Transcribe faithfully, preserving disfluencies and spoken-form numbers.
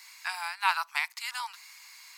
Uh, nou, dat merkte je dan.